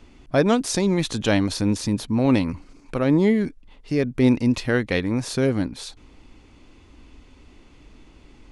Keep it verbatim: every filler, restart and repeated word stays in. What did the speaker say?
I had not seen Mister Jameson since morning, but I knew he had been interrogating the servants.